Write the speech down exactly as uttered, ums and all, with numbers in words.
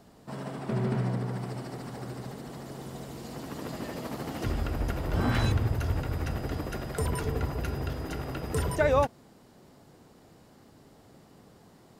加油！